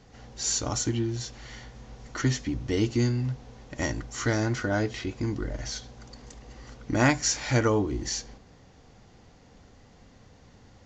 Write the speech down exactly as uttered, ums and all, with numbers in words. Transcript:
sausages, crispy bacon, and pan-fried chicken breast. Max had always